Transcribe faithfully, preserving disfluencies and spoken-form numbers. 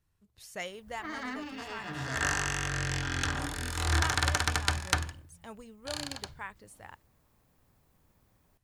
save that money that you're trying to save. And we really need to practice that.